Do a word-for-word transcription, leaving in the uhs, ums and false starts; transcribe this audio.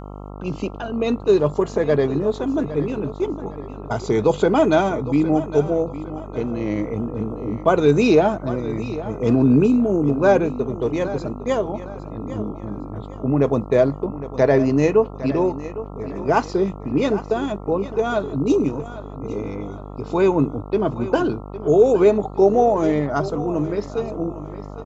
principalmente de la Fuerza de Carabineros, se han mantenido en el tiempo. Hace dos semanas vimos como en, en, en un par de días, eh, en un mismo lugar territorial de Santiago, en, en, en la comuna de Puente Alto, Carabineros tiró eh, gases, pimienta contra niños, eh, que fue un, un tema brutal. O vemos como eh, hace algunos meses un